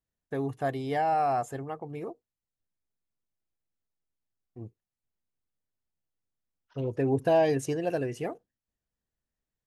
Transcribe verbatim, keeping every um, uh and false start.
¿Te gustaría hacer una conmigo? Mm. ¿O ¿Te gusta el cine y la televisión?